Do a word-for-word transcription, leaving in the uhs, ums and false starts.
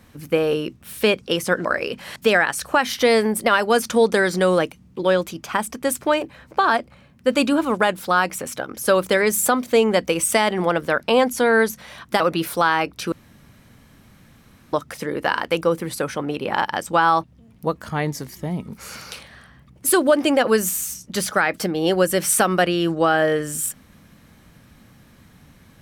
they fit a certain story. They are asked questions. Now, I was told there is no like loyalty test at this point, but that they do have a red flag system. So if there is something that they said in one of their answers, that would be flagged to look through that. They go through social media as well. What kinds of things? So one thing that was described to me was if somebody was